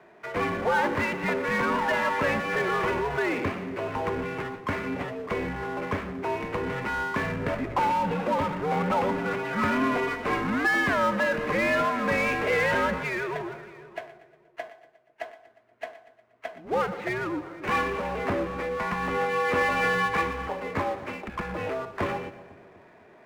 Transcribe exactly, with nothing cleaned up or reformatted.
Why did you do that way to me? The only one who knows the truth, love has killed me and you. One, two.